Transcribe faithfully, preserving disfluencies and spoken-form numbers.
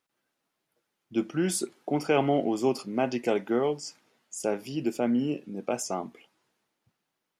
De plus, contrairement aux autres Magical Girls, sa vie de famille n'est pas simple.